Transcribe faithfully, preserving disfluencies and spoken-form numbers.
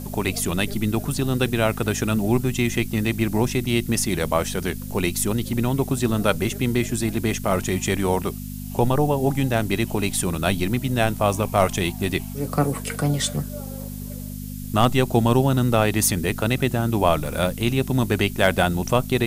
Koleksiyona iki bin dokuz yılında bir arkadaşının uğur böceği şeklinde bir broş hediye etmesiyle başladı. Koleksiyon iki bin on dokuz yılında beş bin beş yüz elli beş parça içeriyordu. Komarova o günden beri koleksiyonuna yirmi binden fazla parça ekledi. Nadia Komarova'nın dairesinde kanepeden duvarlara, el yapımı bebeklerden mutfak gereçlerine